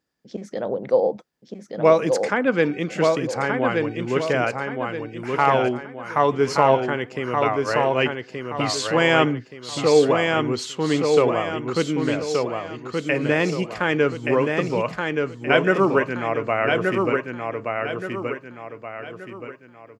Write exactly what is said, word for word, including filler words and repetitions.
he's going to win gold. He's going to well, win it's gold. kind of an interesting well, it's timeline kind of when you look at timeline when you look how at how this how, all kind of came how about. This right? all like, kind of came about. He swam right? like, so well. He was swimming so well. He couldn't miss so well. He couldn't. And then he kind of wrote the book. Kind of. I've never written an autobiography. I've never written an autobiography. But